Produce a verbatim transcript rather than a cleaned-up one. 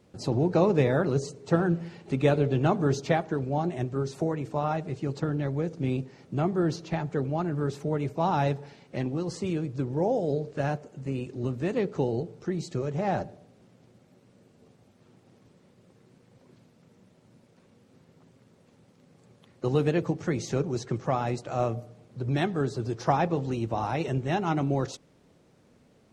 So we'll go there. Let's turn together to Numbers chapter one and verse forty-five. If you'll turn there with me, Numbers chapter one and verse forty-five, and we'll see the role that the Levitical priesthood had. The Levitical priesthood was comprised of the members of the tribe of Levi, and then on a more